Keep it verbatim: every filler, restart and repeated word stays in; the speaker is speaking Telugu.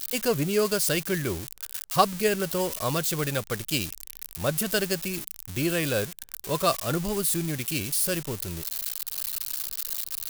అనేక వినియోగ సైకిళ్లు హబ్ గేర్లతో అమర్చబడినప్పటికీ, మధ్యతరగతి డీరైల్లర్ ఒక అనుభవశూన్యుడికి సరిపోతుంది.